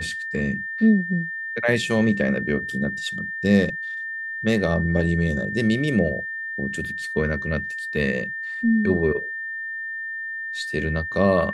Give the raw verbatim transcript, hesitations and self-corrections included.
しくて、うん、内障みたいな病気になってしまって、目があんまり見えない。で、耳もこうちょっと聞こえなくなってきて、うん、よぼよしてる中、